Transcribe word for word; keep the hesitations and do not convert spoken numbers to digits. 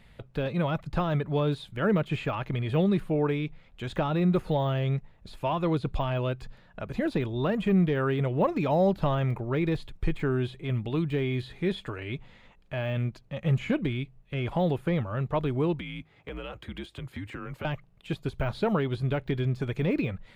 But, uh, you know, at the time, it was very much a shock. I mean, he's only forty, just got into flying. His father was a pilot. Uh, but here's a legendary, you know, one of the all-time greatest pitchers in Blue Jays history, and and should be a Hall of Famer, and probably will be in the not-too-distant future. In fact, just this past summer, he was inducted into the Canadian